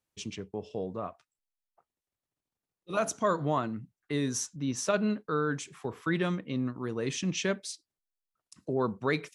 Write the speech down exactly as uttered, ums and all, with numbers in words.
relationship will hold up. So that's part one, is the sudden urge for freedom in relationships or breakthrough